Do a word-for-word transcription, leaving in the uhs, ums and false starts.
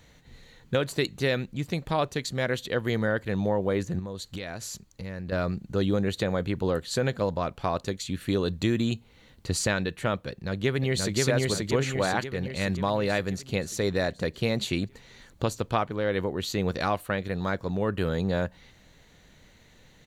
Notes that um, you think politics matters to every American in more ways than most guess. And um, though you understand why people are cynical about politics, you feel a duty to sound a trumpet. Now, given your now, success given your, with Bushwhacked, and, and Molly Ivins can't say that, uh, can she? Plus the popularity of what we're seeing with Al Franken and Michael Moore doing, uh,